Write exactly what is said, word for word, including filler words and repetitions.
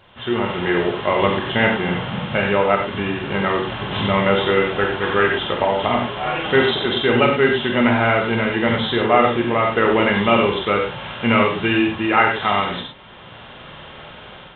two hundred meter Olympic champion, and you'll have to be, you know, known as the, the, the greatest of all time. It's, it's the Olympics. You're going to have, you know, you're going to see a lot of people out there winning medals, but, you know, the, the icons